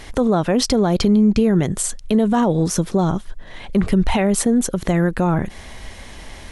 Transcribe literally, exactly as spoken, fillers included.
The lovers delight in endearments, in avowals of love, in comparisons of their regard.